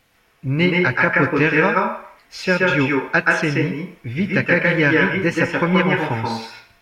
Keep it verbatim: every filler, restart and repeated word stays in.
Né à Capoterra, Sergio Atzeni vit à Cagliari dès sa première enfance.